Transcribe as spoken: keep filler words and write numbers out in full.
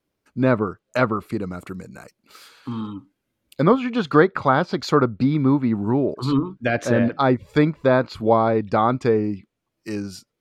Never, ever feed them after midnight. Mm. And those are just great classic sort of B movie rules. Mm-hmm. That's and it. I think that's why Dante is